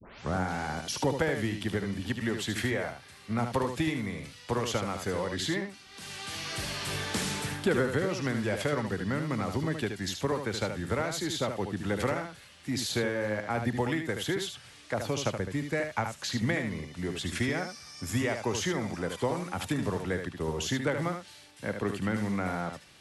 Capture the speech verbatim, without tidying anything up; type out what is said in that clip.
σκοπεύει η κυβερνητική πλειοψηφία να προτείνει προς αναθεώρηση. Και βεβαίως με ενδιαφέρον περιμένουμε να δούμε και τις πρώτες αντιδράσεις από την πλευρά της ε, αντιπολίτευσης, καθώς απαιτείται αυξημένη πλειοψηφία διακοσίων βουλευτών, αυτήν προβλέπει το Σύνταγμα, ε, προκειμένου να